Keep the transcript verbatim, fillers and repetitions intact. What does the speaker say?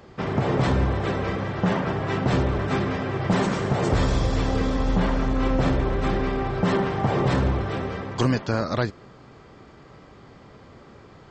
Құрметті радио